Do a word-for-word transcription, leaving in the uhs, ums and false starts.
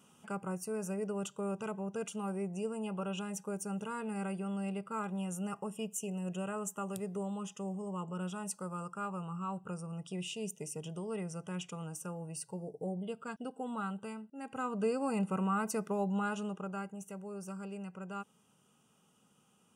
яка працює завідувачкою терапевтичного відділення Бережанської центральної районної лікарні. З неофіційних джерел стало відомо, що голова Бережанської ВЛК вимагав призовників шість тисяч доларів за те, що внесе у військовий облік документи, неправдиву інформацію про обмежену придатність або взагалі непридатність.